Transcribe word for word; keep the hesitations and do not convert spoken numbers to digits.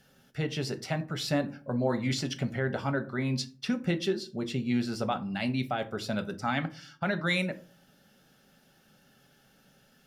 pitches at ten percent or more usage compared to Hunter Green's two pitches, which he uses about ninety-five percent of the time. Hunter Green